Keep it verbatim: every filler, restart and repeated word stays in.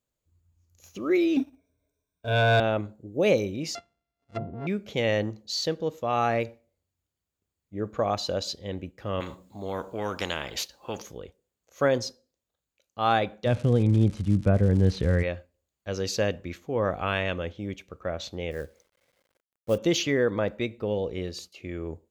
Three um, ways you can simplify your process and become more organized, hopefully. Friends, I definitely need to do better in this area. As I said before, I am a huge procrastinator. But this year, my big goal is to